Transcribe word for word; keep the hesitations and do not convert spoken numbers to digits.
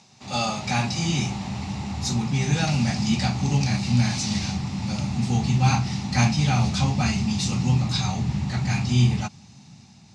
การที่สมมติมีเรื่องแบบนี้กับผู้ร่วมงานขึ้นมาใช่ไหมครับคุณโฟคิดว่าการที่เราเข้าไปมีส่วนร่วมกับเขากับการที่เรา